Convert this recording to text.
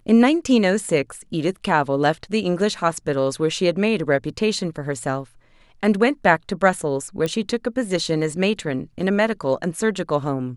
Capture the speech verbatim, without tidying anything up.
In nineteen oh six, Edith Cavell left the English hospitals where she had made a reputation for herself and went back to Brussels, where she took a position as matron in a medical and surgical home.